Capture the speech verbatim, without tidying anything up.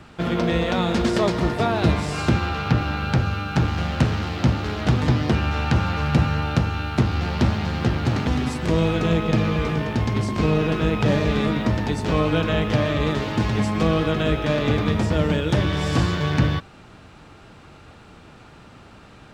Me on so fast. It's more than a game, it's more than a game, it's more than a game, it's more than a game, it's a release.